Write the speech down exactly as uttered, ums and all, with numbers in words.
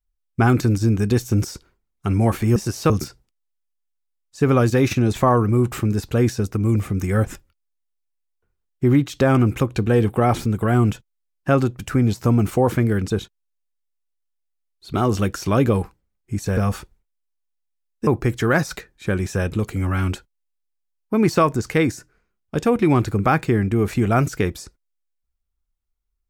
Mountains in the distance, and more fields as souls. Civilization is far removed from this place as the moon from the earth. He reached down and plucked a blade of grass from the ground, held it between his thumb and forefinger and said, "Smells like Sligo," he said. "Oh, picturesque," Shelley said, looking around. "When we solve this case, I totally want to come back here and do a few landscapes."